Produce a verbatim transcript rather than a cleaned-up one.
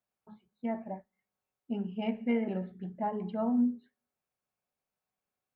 psiquiatra en jefe del Hospital Johns